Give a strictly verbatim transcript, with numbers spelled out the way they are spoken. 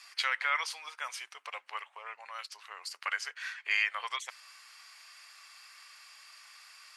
Che, hay que darnos un descansito para poder jugar alguno de estos juegos, ¿te parece? Y nosotros...